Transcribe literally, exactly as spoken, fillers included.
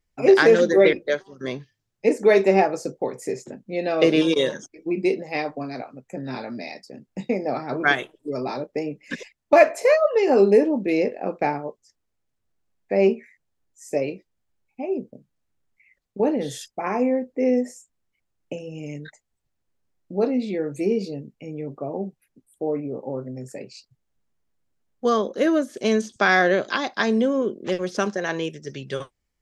it's I know that great. They're there for me. It's great to have a support system. You know, it is. If we didn't have one, I don't cannot imagine. You know how we right. do a lot of things. But tell me a little bit about Faith Safe Haven. What inspired this, and what is your vision and your goal for your organization? Well, it was inspired. I, I knew there was something I needed to be doing